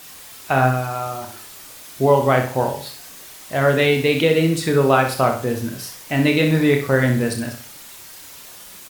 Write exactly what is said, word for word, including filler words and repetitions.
uh, worldwide corals, or they, they get into the livestock business and they get into the aquarium business.